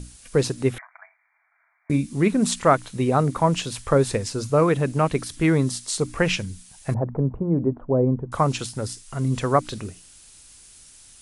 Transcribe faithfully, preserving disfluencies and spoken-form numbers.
Express it differently. We reconstruct the unconscious process as though it had not experienced suppression and had continued its way into consciousness uninterruptedly.